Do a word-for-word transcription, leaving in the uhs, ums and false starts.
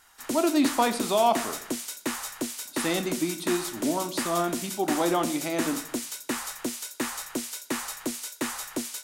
What do these places offer? Sandy beaches, warm sun, people to wait on you hand in